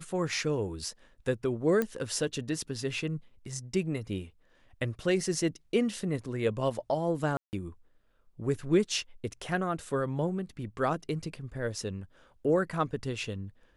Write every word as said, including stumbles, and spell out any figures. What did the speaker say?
therefore shows that the worth of such a disposition is dignity, and places it infinitely above all value, with which it cannot for a moment be brought into comparison or competition,